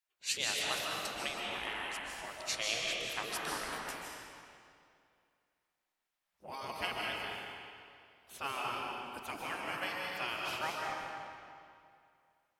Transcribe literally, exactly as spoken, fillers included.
She has less than twenty-four years before the change becomes permanent. Well, okay, man. So, it's a horror movie? It's a shrub?